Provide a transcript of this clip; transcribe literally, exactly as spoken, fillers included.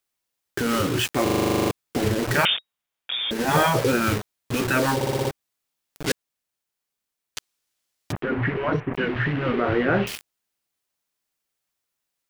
que je parle pour mon cas, moi, euh, notamment depuis moi, c'est depuis le mariage.